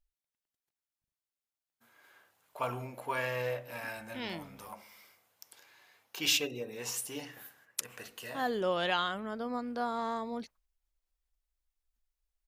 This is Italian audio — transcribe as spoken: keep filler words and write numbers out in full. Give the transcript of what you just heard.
Qualunque eh, nel Mm. mondo. Chi sceglieresti e perché? Allora, è una domanda molto